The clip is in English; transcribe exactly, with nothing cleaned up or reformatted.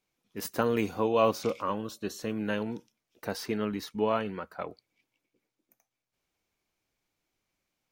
Stanley Ho also owns the same-name Casino Lisboa in Macau.